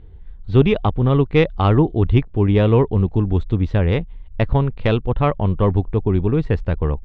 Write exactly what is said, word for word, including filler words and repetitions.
যদি আপোনালোকে আৰু অধিক পৰিয়ালৰ অনুকূল বস্তু বিচাৰে, এখন খেলপথাৰ অন্তৰ্ভুক্ত কৰিবলৈ চেষ্টা কৰক।